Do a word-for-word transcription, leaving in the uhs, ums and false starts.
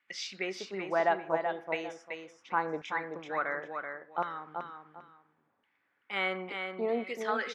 she basically, she basically wet up wet up face, face trying to drink the water. water. Um, um, and, and you know, you could tell that